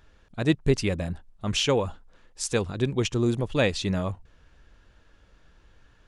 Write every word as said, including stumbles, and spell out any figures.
I did pity her then, I'm sure. Still, I didn't wish to lose my place, you know.